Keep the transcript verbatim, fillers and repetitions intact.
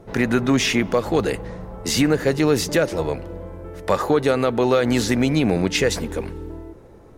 предыдущие походы Зина ходила с Дятловым. В походе она была незаменимым участником.